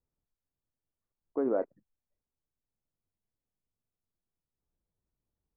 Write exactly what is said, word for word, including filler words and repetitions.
कोई बात